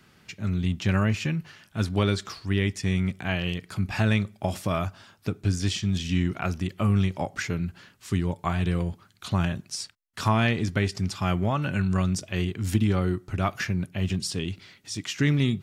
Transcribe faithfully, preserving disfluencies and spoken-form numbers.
and lead generation, as well as creating a compelling offer that positions you as the only option for your ideal clients. Kai is based in Taiwan and runs a video production agency. He's extremely